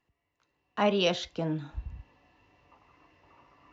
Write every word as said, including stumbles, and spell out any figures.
орешкин